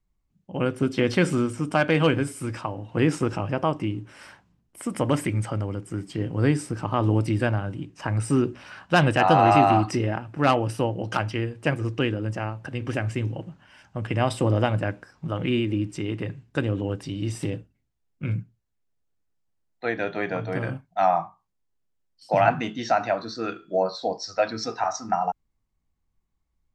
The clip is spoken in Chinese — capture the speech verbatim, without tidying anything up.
我的直觉确实是在背后也会思考，我会思考一下到底是怎么形成的我的直觉，我会思考它的逻辑在哪里，尝试让人家更容易去理啊，解啊，不然我说我感觉这样子是对的，人家肯定不相信我嘛，我肯定要说的让人家容易理解一点，更有逻辑一些。嗯，对的，对的，对的好的，啊。果然，嗯，你第三条就是我所指的，就是它是拿来